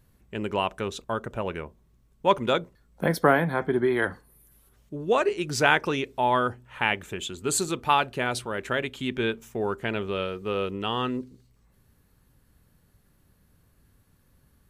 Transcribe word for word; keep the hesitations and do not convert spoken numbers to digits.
in the Galapagos Archipelago. Welcome, Doug. Thanks, Brian. Happy to be here. What exactly are hagfishes? This is a podcast where I try to keep it for kind of the, the non